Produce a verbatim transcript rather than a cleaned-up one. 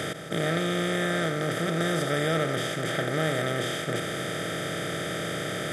يعني المفروض ان هي صغيرة مش مش حجمها يعني مش